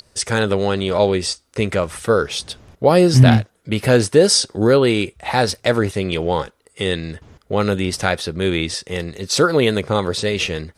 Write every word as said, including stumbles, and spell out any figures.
is kind of the one you always think of first. Why is mm-hmm. that? Because this really has everything you want in one of these types of movies, and it's certainly in the conversation.